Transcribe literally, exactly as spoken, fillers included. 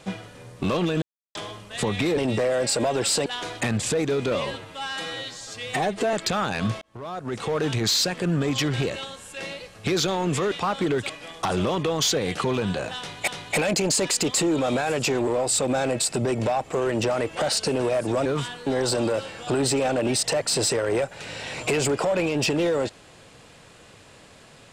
Loneliness, Forgetting Bear, and some other singers, and Fade Odo. At that time, Rod recorded his second major hit, his own very popular Allons danser Colinda. In nineteen sixty-two, my manager who also managed the Big Bopper and Johnny Preston, who had runners in the Louisiana and East Texas area. His recording engineer was